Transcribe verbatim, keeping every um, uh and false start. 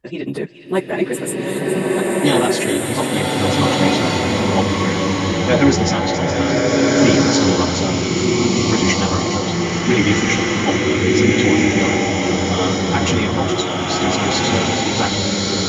that he didn't do, like Granny Christmas. Yeah, that's true. He's often able to build some automation on the through. There, there is this actually theme that's all about um, British memory, really the official of the Victorian period. Um, actually, in Rochester, it's exactly